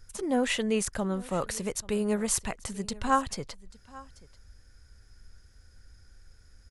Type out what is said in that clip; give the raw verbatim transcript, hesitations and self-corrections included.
the notion these common folks of its being a respect to the departed?